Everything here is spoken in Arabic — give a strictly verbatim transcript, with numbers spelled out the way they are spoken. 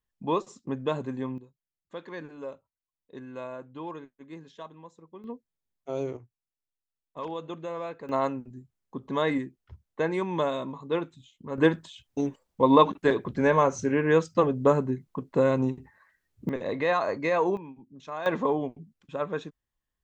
بص متبهدل اليوم ده. فاكر ال- ال- الدور اللي جه للشعب المصري كله؟ ايوه. هو الدور ده انا بقى كان عندي، كنت ميت. تاني يوم ما ما حضرتش ما قدرتش. مم. والله كنت كنت نايم على السرير يا اسطى، متبهدل كنت يعني. م- جاي جاي اقوم، مش عارف اقوم، مش عارف اشيل